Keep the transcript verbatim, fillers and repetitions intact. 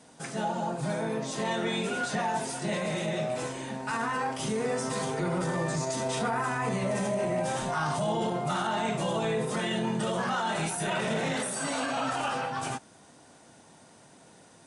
Love her cherry chapstick. I kissed a girl just to try it. I hope my boyfriend don't mind this.